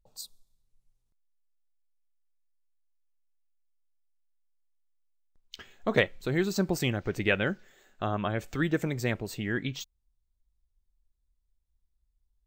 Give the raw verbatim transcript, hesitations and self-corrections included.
Okay, so here's a simple scene I put together. Um, I have three different examples here. Each